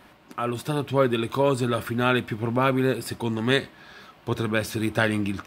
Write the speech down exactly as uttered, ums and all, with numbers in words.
allo stato attuale delle cose la finale più probabile, secondo me, potrebbe essere Italia-Inghilterra.